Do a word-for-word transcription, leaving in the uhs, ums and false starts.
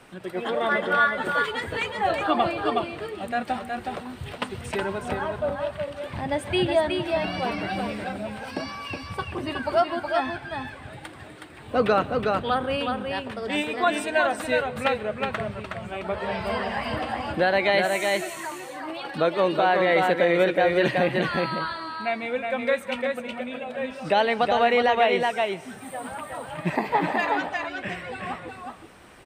Anastasia. Sakto sila pag-abot na. Toga, toga. Klaring. Eh, ikuha si Sinara. Vlog, vlog. Dara guys. Dara guys. Bagong ka guys. Ito yung welcome, welcome. Na, may welcome guys. Come guys. Galing pa to Manila guys.